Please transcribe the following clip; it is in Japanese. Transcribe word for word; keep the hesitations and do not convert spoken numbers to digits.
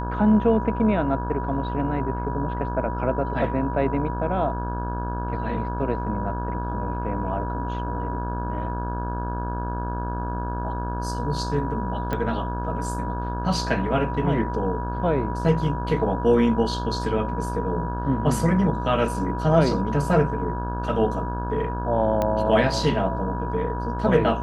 感情的にはなってるかもしれないですけど、もしかしたら体とか全体で見たら、はい、逆にストレスになってる可能性もあるかもしれないですよね。あ、その視点でも全くなかったですね。確かに言われてみると、はいはい、最近結構まあ暴飲暴食をしてるわけですけど、うんうん、まあ、それにもかかわらず必ずしも満たされてるかどうかって結構怪しいなと思ってて、食べた